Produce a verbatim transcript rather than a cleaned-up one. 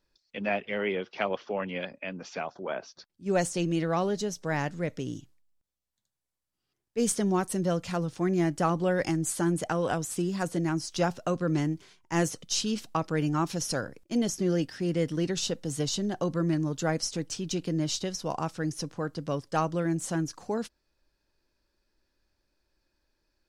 in that area of California and the Southwest. U S D A meteorologist Brad Rippey. Based in Watsonville, California, Dobler and Sons L L C has announced Jeff Oberman as Chief Operating Officer. In this newly created leadership position, Oberman will drive strategic initiatives while offering support to both Dobler and Sons core